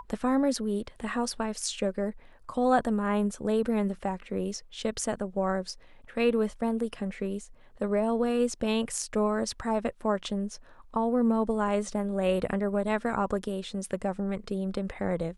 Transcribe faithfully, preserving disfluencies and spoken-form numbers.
The farmer's wheat, the housewife's sugar, coal at the mines, labor in the factories, ships at the wharves, trade with friendly countries, the railways, banks, stores, private fortunes, all were mobilized and laid under whatever obligations the government deemed imperative.